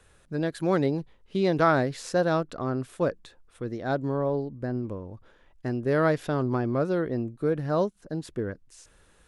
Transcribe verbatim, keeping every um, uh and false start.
The next morning he and I set out on foot for the Admiral Benbow, and there I found my mother in good health and spirits.